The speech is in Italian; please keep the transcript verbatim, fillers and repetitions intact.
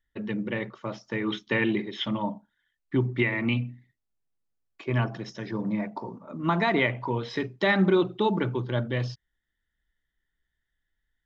bed and breakfast e ostelli che sono più pieni che in altre stagioni, ecco. Magari, ecco, settembre-ottobre potrebbe essere